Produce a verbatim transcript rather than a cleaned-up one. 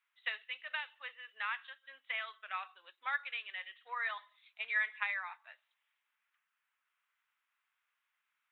So think about quizzes not just in sales, but also with marketing and editorial and your entire office.